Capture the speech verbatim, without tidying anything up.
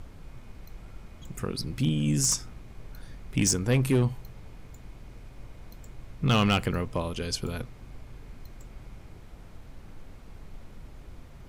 Some frozen peas. Peas and thank you. No, I'm not going to apologize for that.